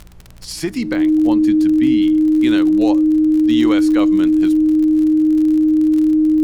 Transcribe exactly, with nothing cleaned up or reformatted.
Citibank wanted to be, you know, what the U S government has